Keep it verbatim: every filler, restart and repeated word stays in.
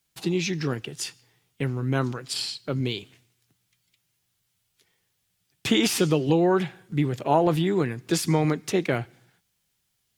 often as you drink it in remembrance of me. Peace of the Lord be with all of you. And at this moment, take a